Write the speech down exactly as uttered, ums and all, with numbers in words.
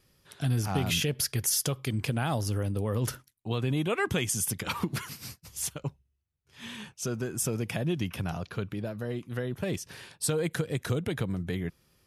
And his big um, ships get stuck in canals around the world. Well, they need other places to go. so so the so the Kennedy Canal could be that very very place. So it could it could become a bigger